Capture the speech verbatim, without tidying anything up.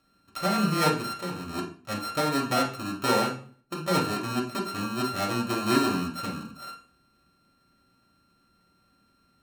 Coming here discovered it and followed back to the door, the beggar in the kitchen was having delirium pains.